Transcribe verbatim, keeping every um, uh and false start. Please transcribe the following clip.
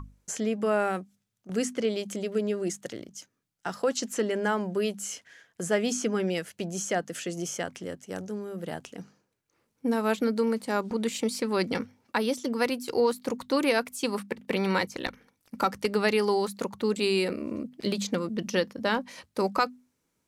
либо выстрелить, либо не выстрелить. А хочется ли нам быть зависимыми в пятьдесят и в шестьдесят лет? Я думаю, вряд ли. Да, важно думать о будущем сегодня. А если говорить о структуре активов предпринимателя, как ты говорила о структуре личного бюджета, да, то как